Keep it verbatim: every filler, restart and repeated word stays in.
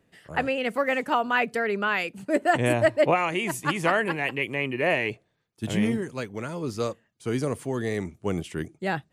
Wow. I mean, if we're going to call Mike Dirty Mike. yeah. Well, he's he's earning that nickname today. Did I you mean, hear, like, when I was up, so he's on a four-game winning streak. Yeah.